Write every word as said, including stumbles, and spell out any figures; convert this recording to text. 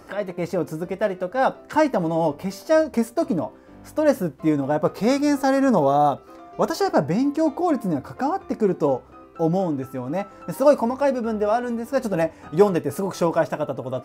書いて消しを続けたりとか、書いたものを消しちゃう、消す時のストレスっていうのがやっぱ軽減されるのは、私はやっぱり勉強効率には関わってくると思うんですよね。すごい細かい部分ではあるんですが、ちょっとね、読んでてすごく紹介したかったところだった